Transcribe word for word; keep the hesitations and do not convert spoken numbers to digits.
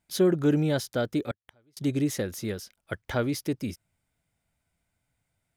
चड गरमी आसता ती अठ्ठावीस डिग्री सॅल्सियस, अठ्ठावीस ते तीस